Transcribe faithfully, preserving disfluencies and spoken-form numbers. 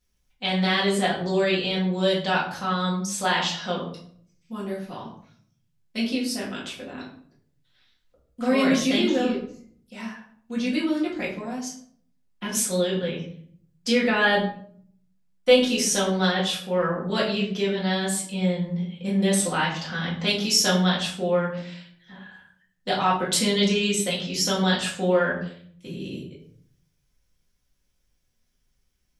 and that is at loriannwood.com slash hope. Wonderful. Thank you so much for that. Lorianne, would you be willing? Yeah. Would you be willing to pray for us? Absolutely. Dear God, thank you so much for what you've given us in, in this lifetime. Thank you so much for uh, the opportunities. Thank you so much for the